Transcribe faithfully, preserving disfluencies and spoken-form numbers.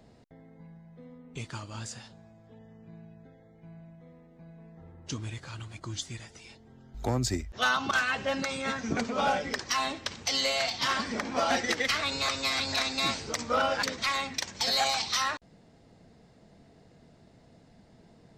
एक आवाज है जो मेरे कानों में गूंजती रहती है। कौन सी?